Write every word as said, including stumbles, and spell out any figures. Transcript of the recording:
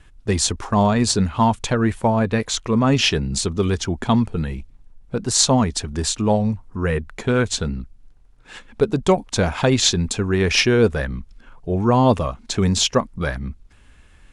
the surprise and half-terrified exclamations of the little company at the sight of this long red curtain. But the doctor hastened to reassure them, or rather to instruct them.